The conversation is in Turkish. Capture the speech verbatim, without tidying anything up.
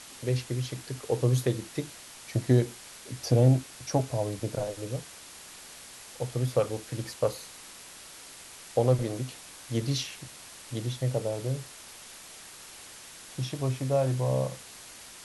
Beş gibi çıktık. Otobüsle gittik. Çünkü tren çok pahalıydı galiba. Otobüs var, bu Flixbus. Ona bindik. Gidiş gidiş ne kadardı? Kişi başı galiba